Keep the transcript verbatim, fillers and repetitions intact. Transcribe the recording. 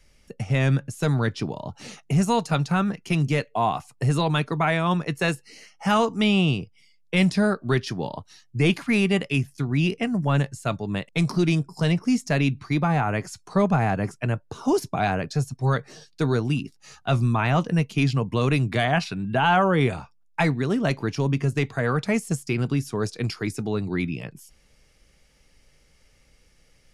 him some ritual. His little tum-tum can get off. His little microbiome, it says, help me. Enter Ritual. They created a three-in-one supplement, including clinically studied prebiotics, probiotics, and a postbiotic to support the relief of mild and occasional bloating, gas, and diarrhea. I really like Ritual because they prioritize sustainably sourced and traceable ingredients.